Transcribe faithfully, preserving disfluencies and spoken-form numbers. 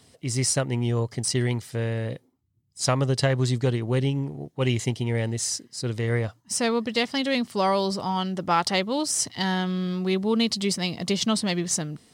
Is this something you're considering for some of the tables you've got at your wedding? What are you thinking around this sort of area? So we'll be definitely doing florals on the bar tables. Um, we will need to do something additional, so maybe some